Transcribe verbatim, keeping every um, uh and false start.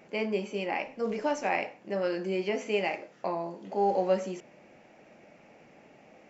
then they say like no because right no they just say like oh go overseas